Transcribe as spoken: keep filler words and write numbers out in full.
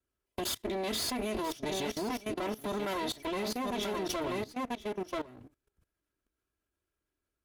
Els primers seguidors de Jesús van formar l'Església de Jerusalem.